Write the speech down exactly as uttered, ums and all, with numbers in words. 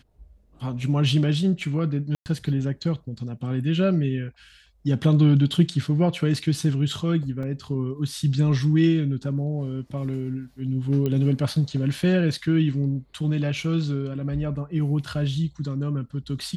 Enfin, du moins, j'imagine, tu vois, des- ne serait-ce que les acteurs dont on a parlé déjà, mais euh, il y a plein de, de trucs qu'il faut voir. Tu vois, est-ce que Severus Rogue, il va être euh, aussi bien joué, notamment euh, par le, le- le nouveau, la nouvelle personne qui va le faire? Est-ce qu'ils vont tourner la chose euh, à la manière d'un héros tragique ou d'un homme un peu toxique?